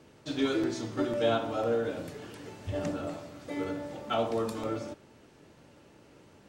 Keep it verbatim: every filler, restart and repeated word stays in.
To do it through some pretty bad weather and, and uh, with outboard motors.